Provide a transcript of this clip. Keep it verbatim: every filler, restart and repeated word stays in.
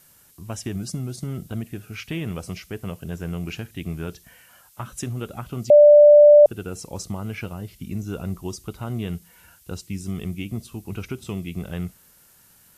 Was wir wissen müssen, damit wir verstehen, was uns später noch in der Sendung beschäftigen wird. achtzehnhundertachtundsiebzig öffnete das Osmanische Reich die Insel an Großbritannien, das diesem im Gegenzug Unterstützung gegen ein